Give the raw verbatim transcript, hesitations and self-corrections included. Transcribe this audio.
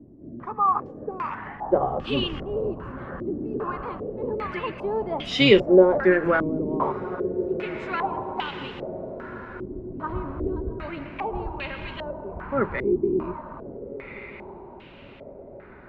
Come on, stop! Stop. He needs to be with his family. Don't do this. She is not doing well at all. She can try to stop me. I am not going anywhere without you. Poor baby.